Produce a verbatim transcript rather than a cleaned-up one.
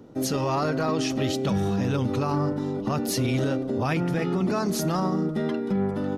Zur Waldau spricht doch hell und klar, hat Ziele weit weg und ganz nah.